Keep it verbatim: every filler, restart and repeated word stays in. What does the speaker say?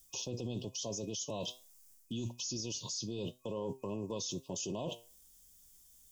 perfeitamente o que estás a gastar e o que precisas de receber para o, para o negócio funcionar.